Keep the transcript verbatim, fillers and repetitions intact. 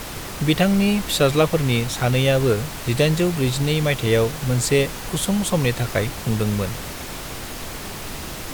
बिथांनि फिसाज्लाफोरनि सानैयाबो जिदाइनजौ ब्रैजिनै मायथाइयाव मोनसे गुसुं समनि थाखाय खुंदोंमोन।